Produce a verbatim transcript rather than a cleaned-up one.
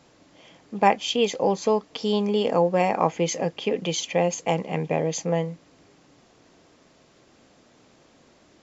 but she is also keenly aware of his acute distress and embarrassment